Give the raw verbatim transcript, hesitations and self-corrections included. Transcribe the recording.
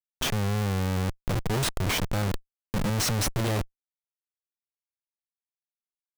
считаю не самостоятельно.